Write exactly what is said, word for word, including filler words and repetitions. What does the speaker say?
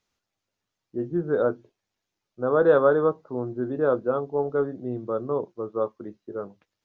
Yagize ati “Na bariya bari batunze biriya byangombwa mpimbano bazakurikiranwa.